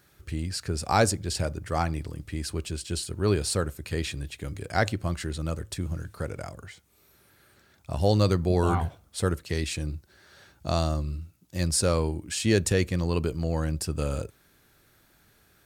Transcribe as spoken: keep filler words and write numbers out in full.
piece, because Isaac just had the dry needling piece, which is just a, really a certification that you go and get. Acupuncture is another two hundred credit hours, a whole nother board wow. certification. Um, and so she had taken a little bit more into the